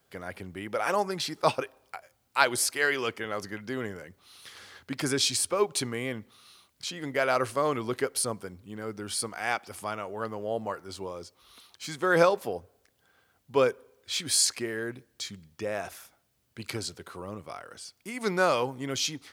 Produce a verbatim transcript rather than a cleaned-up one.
and I can be. But I don't think she thought it, I, I was scary looking and I was going to do anything. Because as she spoke to me, and she even got out her phone to look up something. You know, there's some app to find out where in the Walmart this was. She's very helpful. But she was scared to death because of the coronavirus. Even though, you know, she